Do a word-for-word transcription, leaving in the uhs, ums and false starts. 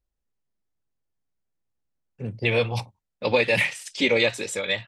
うん、自分も覚えてないです。黄色いやつですよね。